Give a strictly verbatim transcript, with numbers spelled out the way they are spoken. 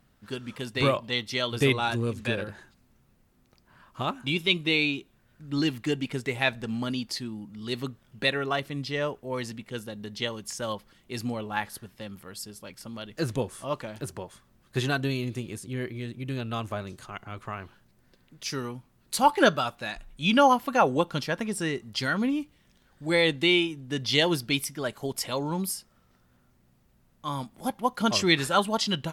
good because they Bro, their jail is a lot better. Good. Huh? Do you think they live good because they have the money to live a better life in jail, or is it because that the jail itself is more lax with them versus like somebody? It's both. Okay, it's both because you're not doing anything. It's you're you're, you're doing a non-violent uh, crime. True. Talking about that, you know, I forgot what country. I think it's a Germany, where they the jail is basically like hotel rooms. Um, what what country oh. it is? I was watching a